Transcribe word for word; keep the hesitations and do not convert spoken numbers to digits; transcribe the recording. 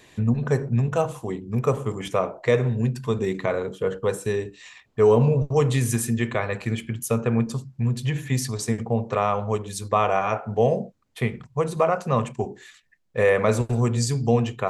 Nunca, nunca fui, nunca fui, Gustavo. Quero muito poder ir, cara. Eu acho que vai ser. Eu amo rodízio assim, de carne. Aqui no Espírito Santo é muito, muito difícil você encontrar um rodízio barato, bom. Sim, rodízio barato não, tipo, é, mas um rodízio bom de